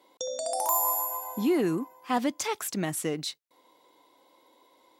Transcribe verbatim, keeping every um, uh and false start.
You have a text message.